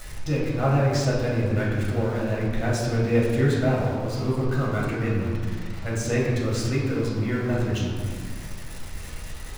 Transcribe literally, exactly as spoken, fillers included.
Dick, not having slept any the night before, and having passed through a day of fierce battle, was overcome after midnight, and sank into a sleep that was mere lethargy.